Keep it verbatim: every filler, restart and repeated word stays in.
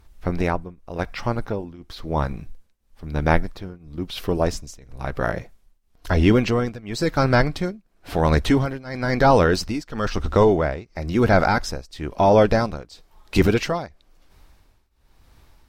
from the album Electronica Loops one from the Magnatune Loops for Licensing library. Are you enjoying the music on Magnatune? For only two hundred ninety-nine dollars, these commercials could go away and you would have access to all our downloads. Give it a try.